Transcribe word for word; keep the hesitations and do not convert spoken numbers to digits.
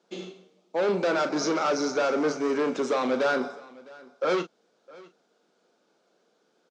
on dana bizim azizlerimiz nuri intizam eden öz